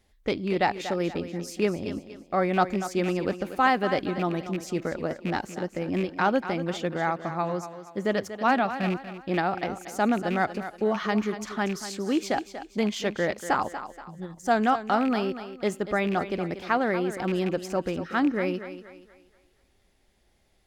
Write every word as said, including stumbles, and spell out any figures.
that you'd actually be consuming, or you're not consuming it with the fiber that you'd normally consume it with, and that sort of thing. And the other thing with sugar alcohols is that it's quite often, you know, some of them are up to four hundred times sweeter than sugar itself. So not only is the brain not getting the calories and we end up still being hungry,